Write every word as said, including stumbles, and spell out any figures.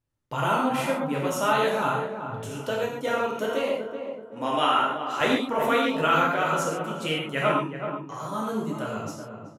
परामर्शव्यवसायः द्रुतगत्या वर्धते। मम है-प्रोफ़ैल् ग्राहकाः सन्ति चेत्यहम् आनन्दितः अस्मि।